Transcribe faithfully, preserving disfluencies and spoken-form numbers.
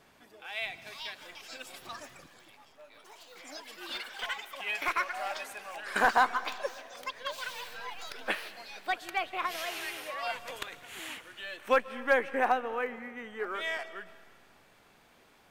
Ah, yeah, Coach got this. Kids, try this at home. Flex your back out of the way you can get right. We're good. Flex your back out of the way you can get right.